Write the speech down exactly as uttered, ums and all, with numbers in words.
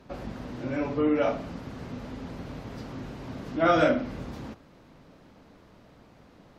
and it'll boot up. Now then,